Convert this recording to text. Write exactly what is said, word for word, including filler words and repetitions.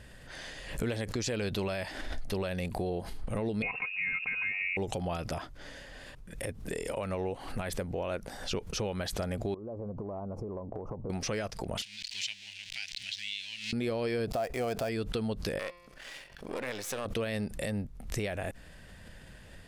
Yleensä kysely tulee, tulee niin kuin, on ollut ulkomailta, että on ollut naisten puolet Su- Suomesta. Niin kuin, yleensä ne tulee aina silloin, kun sopimus on jatkumassa. Kun sopimus on päättymässä, niin on joo, joitain, joitain juttuja, mutta rehellisesti sanottuna en, en tiedä.